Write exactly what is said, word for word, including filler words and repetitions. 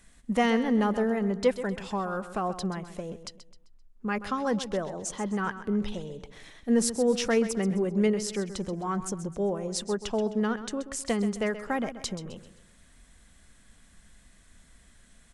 Then another and a different horror fell to my fate. My college bills had not been paid, and the school tradesmen who administered to the wants of the boys were told not to extend their credit to me.